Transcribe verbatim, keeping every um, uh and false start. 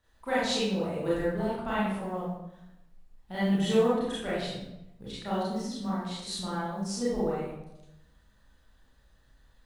crashing away with her black pinafore and an absorbed expression which caused Missus March to smile and slip away.